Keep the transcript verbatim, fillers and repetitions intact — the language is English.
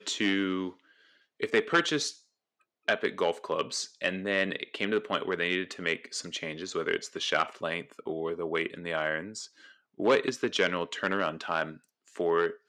to, if they purchased Epic golf clubs and then it came to the point where they needed to make some changes, whether it's the shaft length or the weight in the irons, what is the general turnaround time for